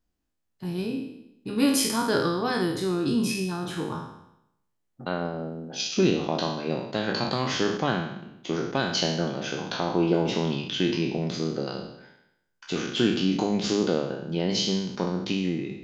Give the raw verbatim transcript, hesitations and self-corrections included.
诶，有没有其他的额外的就是硬性要求啊？呃，税的话倒没有，但是他当时办就是办签证的时候，他会要求你最低工资的，就是最低工资的年薪不能低于